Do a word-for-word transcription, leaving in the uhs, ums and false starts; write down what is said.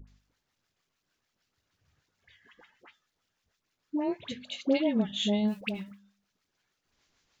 Мультик четыре машинки.